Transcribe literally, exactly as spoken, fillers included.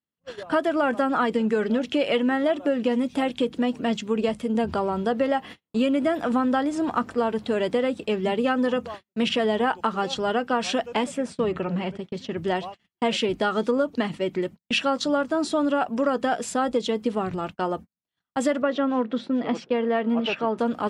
Kadrlardan aydın görünür ki, ermənilər bölgəni tərk etmək məcburiyyətində qalanda belə yenidən vandalizm aktları törədərək evləri yandırıb, meşələrə, ağaclara qarşı əsl soyqırım həyata keçiriblər. Hər şey dağıdılıb, məhv edilib. İşğalçılardan sonra burada sadəcə divarlar qalıb. Azərbaycan ordusunun əskərlərinin işğaldan